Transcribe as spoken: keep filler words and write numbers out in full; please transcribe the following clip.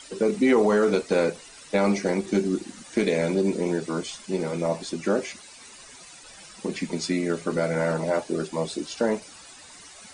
but be aware that that downtrend could could end and, and reverse, you know, in the opposite direction. Which you can see here for about an hour and a half, there was mostly strength.